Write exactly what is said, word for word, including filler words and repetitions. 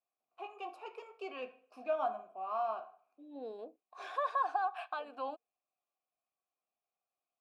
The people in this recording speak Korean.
펭귄 퇴근길을 구경하는 거야. 어머. 아니 너무